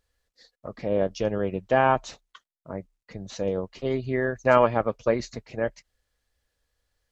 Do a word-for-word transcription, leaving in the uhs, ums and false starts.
Okay, I've generated that. I can say OK here. Now I have a place to connect